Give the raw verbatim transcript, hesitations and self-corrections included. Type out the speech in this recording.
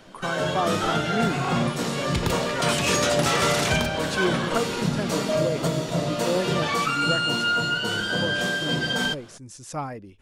Crying foul on me, but she was quite content with the way and the early end to be reconciled with the portion in place in society.